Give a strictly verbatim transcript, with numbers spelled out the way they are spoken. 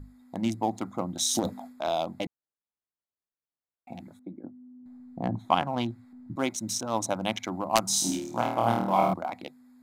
and these bolts are prone to slip uh, at hand or figure. And finally, brakes themselves have an extra rod sleeve right behind the bottom bracket